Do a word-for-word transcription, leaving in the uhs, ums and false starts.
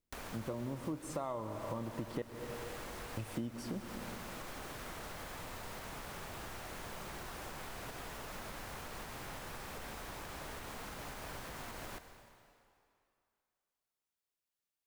Então, no futsal, quando pequeno, de fixo.